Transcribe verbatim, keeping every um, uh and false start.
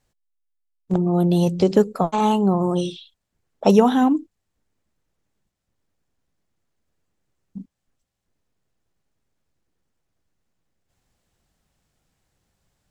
Ngồi nè, tụi tôi có ba người. Bà vô không?